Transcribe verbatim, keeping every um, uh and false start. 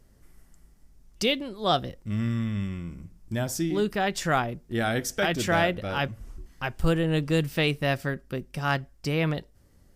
Didn't love it. Mm. Now see, Luke, I tried. Yeah, I expected. I tried. That, but... I I put in a good faith effort, but god damn it,